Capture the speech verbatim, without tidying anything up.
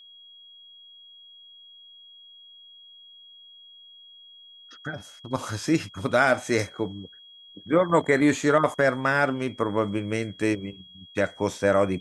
Ma sì, può darsi, ecco. Il giorno che riuscirò a fermarmi, probabilmente mi, ci accosterò di